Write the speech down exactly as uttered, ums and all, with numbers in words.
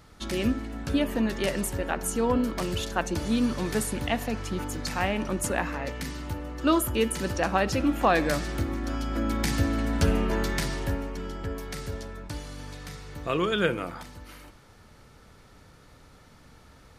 Hier findet ihr Inspirationen und Strategien, um Wissen effektiv zu teilen und zu erhalten. Los geht's mit der heutigen Folge. Hallo Elena.